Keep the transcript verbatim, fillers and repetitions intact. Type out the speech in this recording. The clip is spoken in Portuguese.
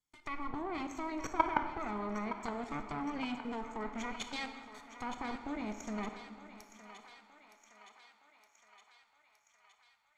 Estava doença e saudável com ela, né? Então já estava ali, meu corpo já tinha passado por isso, né?